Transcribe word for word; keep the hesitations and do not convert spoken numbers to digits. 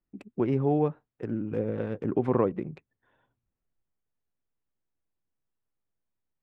وايه هو الاوفر رايدنج.